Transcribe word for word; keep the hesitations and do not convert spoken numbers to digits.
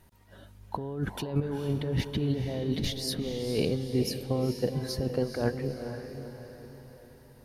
Cold, clammy winter still held sway in this forsaken country.